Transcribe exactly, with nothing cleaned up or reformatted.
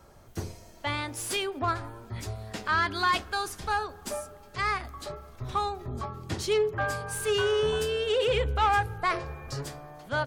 Fancy one, I'd like those folks at home to see for a fact.